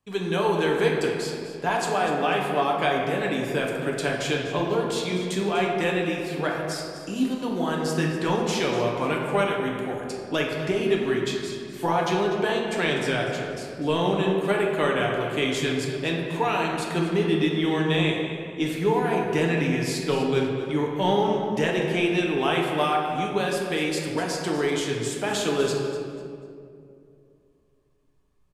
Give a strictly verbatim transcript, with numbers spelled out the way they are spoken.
even know they're victims. That's why LifeLock Identity Theft Protection alerts you to identity threats, even the ones that don't show up on a credit report, like data breaches, fraudulent bank transactions, loan and credit card applications, and crimes committed in your name. If your identity is stolen, your own dedicated LifeLock U S-based restoration specialist